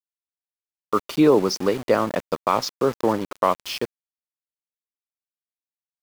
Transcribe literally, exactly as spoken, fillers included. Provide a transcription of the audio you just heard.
Her keel was laid down at the Bosworth Thornycroft shipyard.